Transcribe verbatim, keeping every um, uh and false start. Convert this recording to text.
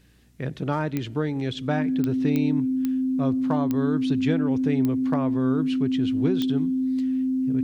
And tonight he's bringing us back to the theme of Proverbs, the general theme of Proverbs, which is wisdom.